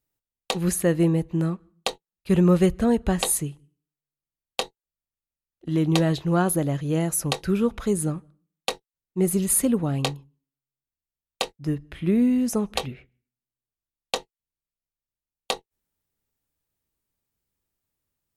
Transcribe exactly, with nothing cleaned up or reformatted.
Vous savez maintenant que le mauvais temps est passé. Les nuages noirs à l'arrière sont toujours présents, mais ils s'éloignent de plus en plus.